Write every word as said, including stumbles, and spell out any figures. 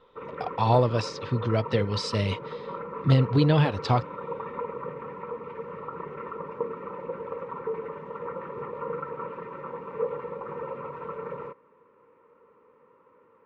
all of us who grew up there will say, man, we know how to talk.